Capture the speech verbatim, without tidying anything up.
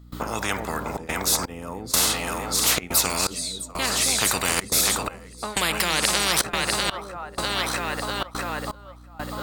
All the important things. Nails, nails, chainsaws, yes. pickled eggs, pickled eggs. Oh my god, oh my god, oh my god, oh my god, oh my god, oh my god, oh